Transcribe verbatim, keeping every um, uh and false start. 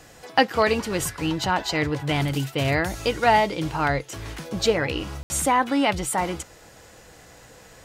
According to a screenshot shared with Vanity Fair, it read, in part, "Jerry, sadly I've decided to